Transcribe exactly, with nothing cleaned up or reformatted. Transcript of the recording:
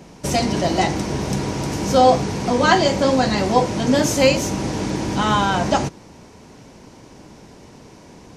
Sent to the lab. So a while later when I woke, the nurse says, uh, Doctor